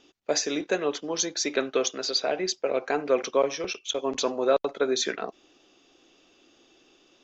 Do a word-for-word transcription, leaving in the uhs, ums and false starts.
Faciliten els músics i cantors necessaris per al cant dels gojos segons el model tradicional.